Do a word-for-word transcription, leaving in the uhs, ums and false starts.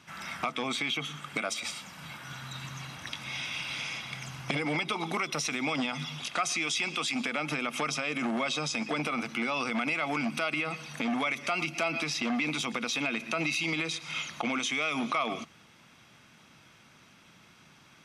A todos ellos, gracias. En el momento que ocurre esta ceremonia, casi doscientos integrantes de la Fuerza Aérea Uruguaya se encuentran desplegados de manera voluntaria en lugares tan distantes y ambientes operacionales tan disímiles como la ciudad de Bukavu,